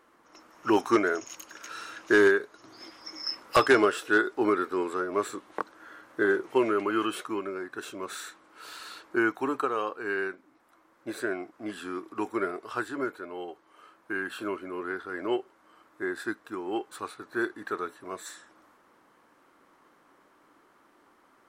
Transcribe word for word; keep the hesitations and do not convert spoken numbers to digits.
ろくねん、えー、明けましておめでとうございます。えー、本年もよろしくお願いいたします。えー、これから、えー、にせんにじゅうろくねん初めての、えー、死の日の礼拝の、えー、説教をさせていただきます。